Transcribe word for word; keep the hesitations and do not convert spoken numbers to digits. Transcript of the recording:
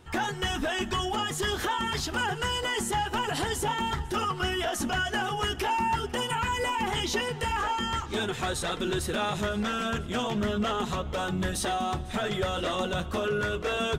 كان في قواس خشمه من السفر حساب توم يسبله والكود عليه شدها ينحسب لسلاح من يوم ما حب النساء حيا له كل بك